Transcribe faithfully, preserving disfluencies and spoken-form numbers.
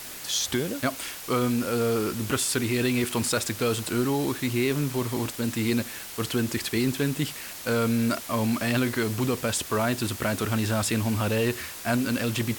te steunen? Ja, uh, uh, de Brusselse regering heeft ons zestigduizend euro gegeven voor, voor, twintig, voor twintig tweeëntwintig um, om eigenlijk Budapest Pride, dus de Pride-organisatie in Hongarije, en een L G B